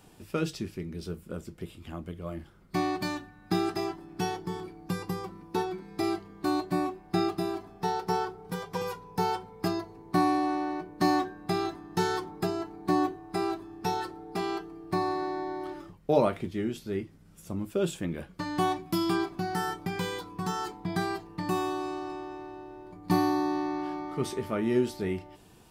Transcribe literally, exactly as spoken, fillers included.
The first two fingers of, of the picking hand are going. Or I could use the thumb and first finger. Of course, if I use the